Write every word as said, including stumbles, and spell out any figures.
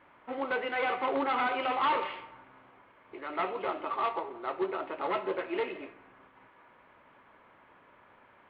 هم الذين يرفعونها إلى العرش. إذا لابد أن تخافهم، لابد أن تتودد إليهم.